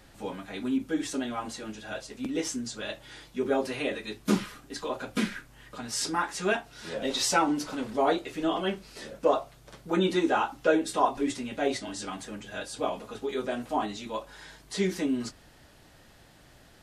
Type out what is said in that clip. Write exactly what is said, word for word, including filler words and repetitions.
for them. Okay, when you boost something around two hundred hertz, if you listen to it, you'll be able to hear that it goes, it's got like a kind of smack to it, yeah. and it just sounds kind of right, if you know what I mean. Yeah. But when you do that, don't start boosting your bass noises around two hundred hertz as well, because what you'll then find is you've got two things